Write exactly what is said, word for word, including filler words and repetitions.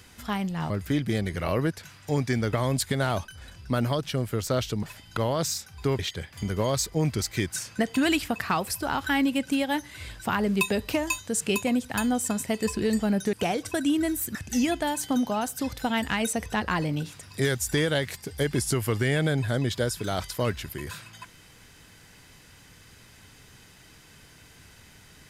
freien Lauf. Weil viel weniger Arbeit und in der ganz genau. Man hat schon für das erste Mal Gas, in der Gas und das Kids. Natürlich verkaufst du auch einige Tiere, vor allem die Böcke. Das geht ja nicht anders, sonst hättest du irgendwann natürlich Geld verdienen. Macht ihr das vom Gaszuchtverein Eisacktal alle nicht? Jetzt direkt etwas zu verdienen, ist das vielleicht das Falsche für euch.